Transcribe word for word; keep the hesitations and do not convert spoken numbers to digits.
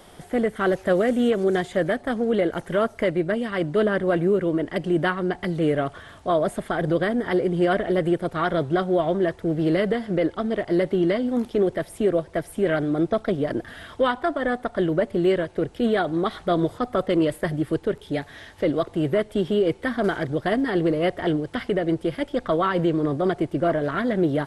الثالث على التوالي مناشدته للأتراك ببيع الدولار واليورو من أجل دعم الليرة. ووصف أردوغان الانهيار الذي تتعرض له عملة بلاده بالأمر الذي لا يمكن تفسيره تفسيرا منطقيا، واعتبر تقلبات الليرة التركية محض مخطط يستهدف تركيا. في الوقت ذاته اتهم أردوغان الولايات المتحدة بانتهاك قواعد منظمة التجارة العالمية